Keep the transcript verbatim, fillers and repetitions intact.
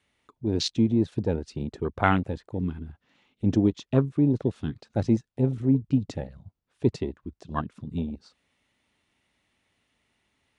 with a studious fidelity to a parenthetical manner, into which every little fact, that is, every detail, fitted with delightful ease.